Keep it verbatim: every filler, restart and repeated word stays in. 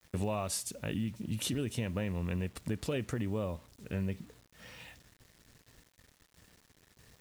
they've lost. Uh, you you really can't blame them, and they they played pretty well, and they.